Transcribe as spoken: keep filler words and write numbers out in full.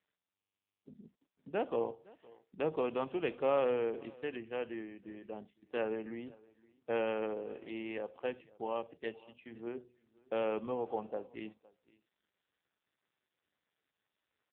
D'accord. D'accord. Dans tous les cas, euh, essaie déjà de, de, d'en discuter avec lui. Euh, et après, tu pourras peut-être, si tu veux, euh, me recontacter.